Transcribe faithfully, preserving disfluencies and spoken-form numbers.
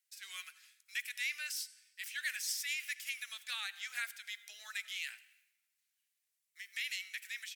to him, Nicodemus, if you're going to see the kingdom of God, you have to be born again. Meaning, Nicodemus,